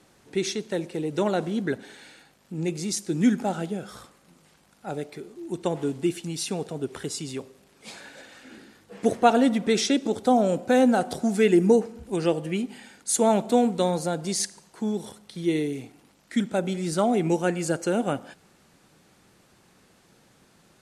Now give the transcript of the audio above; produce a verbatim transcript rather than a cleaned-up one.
péché telle qu'elle est dans la Bible n'existe nulle part ailleurs, avec autant de définitions, autant de précisions. Pour parler du péché, pourtant, on peine à trouver les mots aujourd'hui, soit on tombe dans un discours qui est culpabilisant et moralisateur,